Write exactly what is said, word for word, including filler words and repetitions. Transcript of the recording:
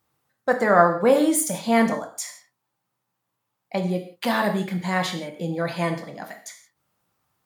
But there are ways to handle it. And you gotta be compassionate in your handling of it.